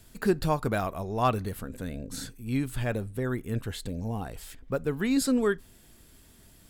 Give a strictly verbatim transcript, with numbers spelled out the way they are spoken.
We could talk about a lot of different things. You've had a very interesting life. But the reason we're